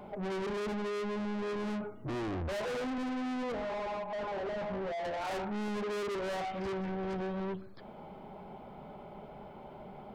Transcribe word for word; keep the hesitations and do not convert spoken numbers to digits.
العزيز الرحيم.